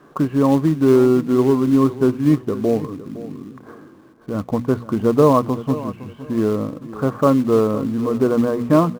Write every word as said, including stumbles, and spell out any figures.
que j'ai envie de, de revenir aux États-Unis. Bon, c'est un contexte que j'adore. Attention, je, je suis euh, très fan de, du modèle américain.